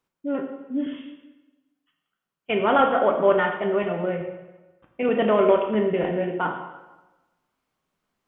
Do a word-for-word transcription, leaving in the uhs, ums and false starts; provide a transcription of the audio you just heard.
อืมเห็นว่าเราจะอดโบนัสกันด้วยนะเว้ยไม่รู้จะโดนลดเงินเดือนด้วยหรือเปล่า